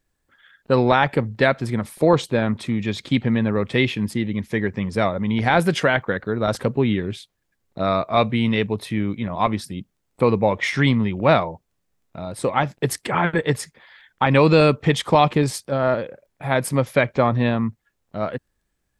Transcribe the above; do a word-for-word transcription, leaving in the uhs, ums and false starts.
the lack of depth is going to force them to just keep him in the rotation and see if he can figure things out. I mean, he has the track record the last couple of years uh, of being able to, you know, obviously throw the ball extremely well. Uh, so I, it's got it's. I know the pitch clock has uh, had some effect on him. Uh,